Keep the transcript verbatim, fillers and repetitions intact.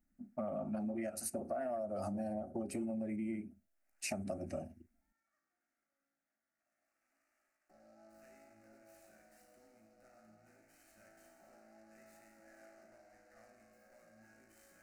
Memory access करता है और हमें वर्चुअल मेमोरी की क्षमता देता है।